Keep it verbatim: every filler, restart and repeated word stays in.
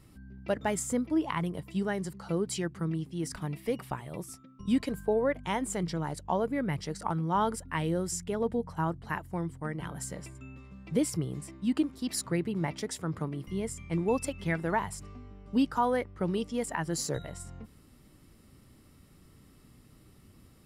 But by simply adding a few lines of code to your Prometheus config files, you can forward and centralize all of your metrics on Logs dot i o's scalable cloud platform for analysis. This means you can keep scraping metrics from Prometheus and we'll take care of the rest. We call it Prometheus as a Service.